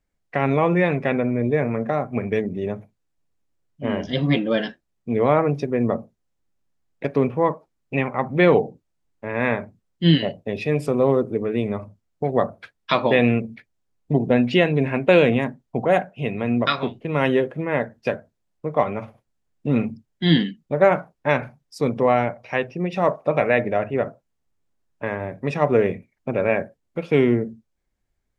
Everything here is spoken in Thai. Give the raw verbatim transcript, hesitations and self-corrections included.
การเล่าเรื่องการดำเนินเรื่องมันก็เหมือนเดิมอยู่ดีเนาะอืมอันนี้อ่าผมเห็นด้วยนะหรือว่ามันจะเป็นแบบการ์ตูนพวกแนวอัพเวลอ่าอืมแบบอย่างเช่นโซโล่เลเวลลิ่งเนาะพวกแบบเป็นครับผมบุกดันเจียนเป็นฮันเตอร์อย่างเงี้ยผมก็เห็นมันแบครับผมบผุดขึ้นมาเยอะขึ้นมากจากเมื่อก่อนเนาะอืมอืมแล้วก็อ่ะส่วนตัวใครที่ไม่ชอบตั้งแต่แรกอยู่แล้วที่แบบอ่าไม่ชอบเลยตั้งแต่แรกก็คือ